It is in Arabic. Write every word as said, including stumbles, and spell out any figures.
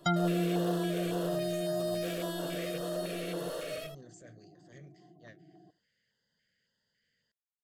نفسها هوية، فاهم؟ يعني